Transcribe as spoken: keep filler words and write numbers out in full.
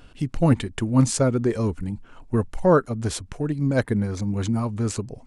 He pointed to one side of the opening where part of the supporting mechanism was now visible.